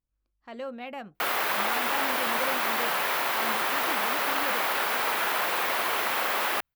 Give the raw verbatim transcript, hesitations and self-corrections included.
Hello madam, நான் தான் இங்கே முதலில் வந்தேன். அந்த சீட்டு எனக்கு உரியது.